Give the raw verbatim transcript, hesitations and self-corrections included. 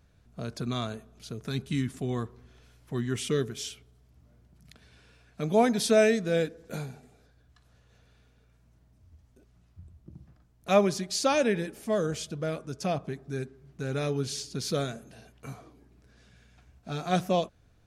uh, tonight. So thank you for, for your service. I'm going to say that uh, I was excited at first about the topic that, that I was assigned. Uh, I thought